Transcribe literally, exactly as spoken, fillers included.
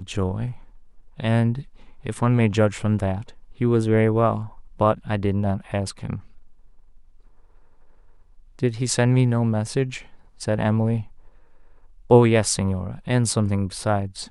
joy, and if one may judge from that, he was very well, but I did not ask him. Did he send me no message? Said Emily. Oh yes, Signora, and something besides.